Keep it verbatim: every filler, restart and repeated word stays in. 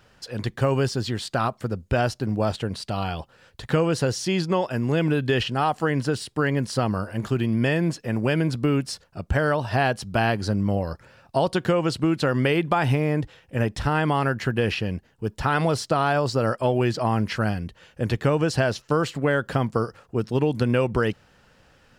and Tecovas is your stop for the best in Western style. Tecovas has seasonal and limited edition offerings this spring and summer, including men's and women's boots, apparel, hats, bags, and more. All Tecovas boots are made by hand in a time-honored tradition with timeless styles that are always on trend. And Tecovas has first wear comfort with little to no break.